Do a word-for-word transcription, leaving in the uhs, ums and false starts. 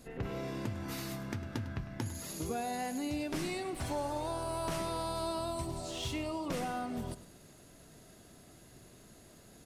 When evening falls, she'll run